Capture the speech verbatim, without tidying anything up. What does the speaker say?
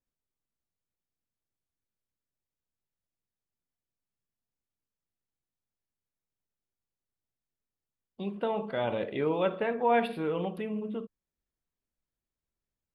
Então, cara, eu até gosto, eu não tenho muito.